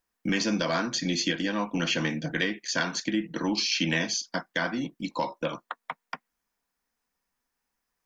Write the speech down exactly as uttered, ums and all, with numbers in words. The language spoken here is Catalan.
Més endavant s'iniciaria en el coneixement de grec, sànscrit, rus, xinès, accadi i copte.